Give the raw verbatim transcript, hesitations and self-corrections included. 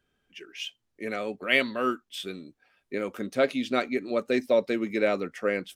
you know, Graham Mertz, and, you know, Kentucky's not getting what they thought they would get out of their transfer.